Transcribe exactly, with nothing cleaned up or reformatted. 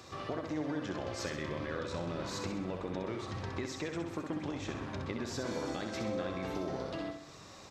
One of the original Sandy Bone, Arizona steam locomotives is scheduled for completion in December nineteen ninety-four.